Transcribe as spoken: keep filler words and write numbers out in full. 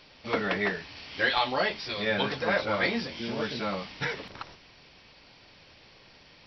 Good right here. There, I'm right. So yeah, look at that. So. Amazing. Sure so.